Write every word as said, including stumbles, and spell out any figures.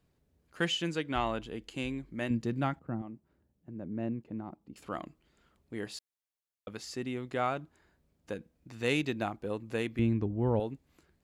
Christians acknowledge a king men did not crown and that men cannot dethrone. We are of a city of God that they did not build, they being the world,